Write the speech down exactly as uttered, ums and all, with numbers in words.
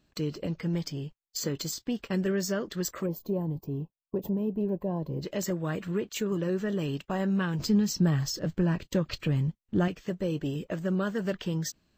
in committee, so to speak, and the result was Christianity, which may be regarded as a white ritual overlaid by a mountainous mass of black doctrine, like the baby of the mother that kings